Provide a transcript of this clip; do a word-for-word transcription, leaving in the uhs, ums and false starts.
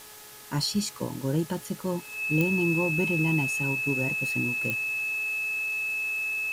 Asisko goraipatzeko, lehenengo bere lana ezagutu beharko zenuke.